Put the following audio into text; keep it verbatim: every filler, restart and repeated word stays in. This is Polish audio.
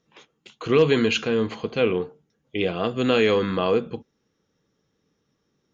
"Królowie mieszkają w hotelu, ja wynająłem mały pok..."